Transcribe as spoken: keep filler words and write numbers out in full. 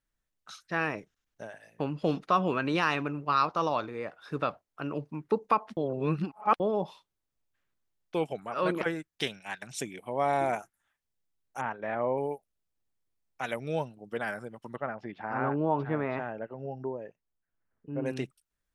ใช่ใช่ผมผมตอนผมอ่านนิยายมันว้าวตลอดเลยอ่ะคือแบบมันปุ๊บปั๊บโผล่โอ้ตัวผมอะไม่ค่อยเอาอย่างเก่งอ่านหนังสือเพราะว่าอ่านแล้วอ่านแล้วง่วงผมเป็นอ่านหนังสือเป็นคนไม่ค่อยอ่านหนังสือช้าอ่านแล้วง่วงช้าใช่ไหมใช่แล้วก็ง่วงด้วยอืมก็เลยติด